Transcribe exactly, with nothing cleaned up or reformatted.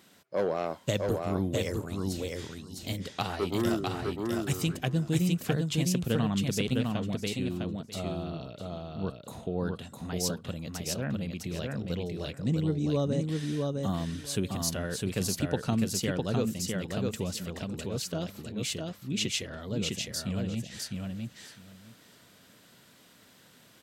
Oh wow! February, and I, uh, I, uh, I think I've been waiting for a chance to put it on. I'm debating if I want to, if I want to uh, record myself putting it together, maybe do like a little like mini review of it, review of it, um, so we can start. So because if people come and see our Lego things, they come to us for come to us stuff. We should we should share our Lego things. You know what I mean? You know what I mean?